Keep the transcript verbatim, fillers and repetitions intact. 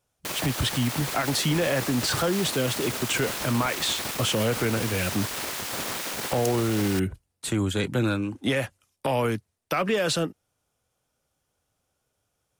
smidt på skibene. Argentina er den tredje største eksportør af majs og sojabønner i verden. Og øh, til U S A blandt andet. Ja, og øh, der bliver altså